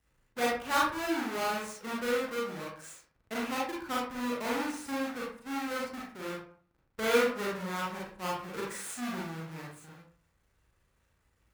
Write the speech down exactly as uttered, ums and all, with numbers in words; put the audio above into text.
that Catherine was in very good looks, and had the company only seen her three years before, they would not have thought her exceedingly handsome.